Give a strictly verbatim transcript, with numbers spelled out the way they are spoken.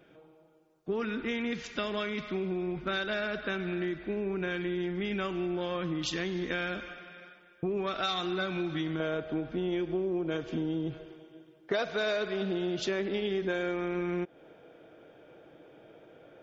قل إن افتريته فلا تملكون لي من الله شيئا هو أعلم بما تفيضون فيه كفى به شهيدا